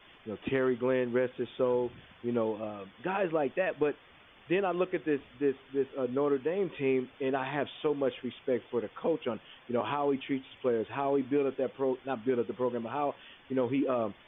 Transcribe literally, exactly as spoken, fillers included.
You know, Terry Glenn, rest his soul. You know, uh, guys like that. But then I look at this this this uh, Notre Dame team, and I have so much respect for the coach on, you know, how he treats his players, how he built up that pro, not built up the program, but how, you know, he um,